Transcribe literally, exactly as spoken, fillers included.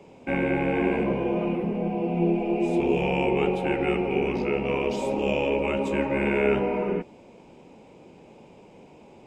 Слава Тебе, Боже наш, слава Тебе.